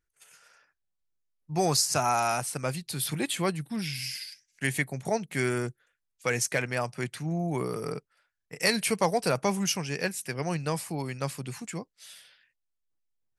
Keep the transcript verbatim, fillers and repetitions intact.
Bon, ça, ça m'a vite saoulé, tu vois. Du coup, je je lui ai fait comprendre que fallait se calmer un peu et tout. euh. Et elle, tu vois, par contre, elle a pas voulu changer. Elle, c'était vraiment une info, une info de fou, tu vois.